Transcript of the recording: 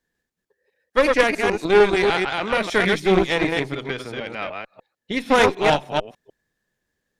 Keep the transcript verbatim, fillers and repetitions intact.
Frank Jackson, literally, I, I'm not sure he's doing anything for the Pistons right now. He's playing awful.